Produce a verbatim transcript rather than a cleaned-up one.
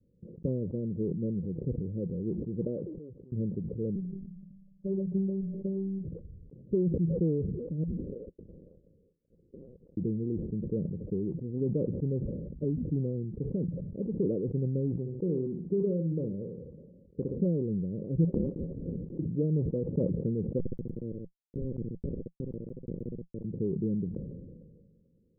Alexandria Member triple header, which is about fourteen hundred kilometres. They recommend forty-four satellites being released into the atmosphere, which is a reduction of eighty-nine percent. I just thought that was an amazing story. Good on them for trailing that. I think it's one of their sets from the until at the end of it.